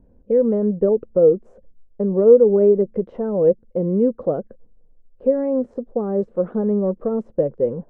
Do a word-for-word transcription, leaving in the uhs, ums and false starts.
Here men built boats and rowed away to Keechawik and Nucluc, carrying supplies for hunting or prospecting.